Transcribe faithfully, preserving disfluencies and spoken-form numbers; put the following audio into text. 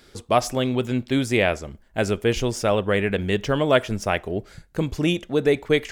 was bustling with enthusiasm as officials celebrated a midterm election cycle, complete with a quick